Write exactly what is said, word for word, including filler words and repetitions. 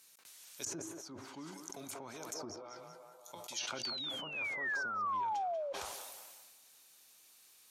Es ist zu früh, um vorherzusagen, ob die Strategie von Erfolg sein wird.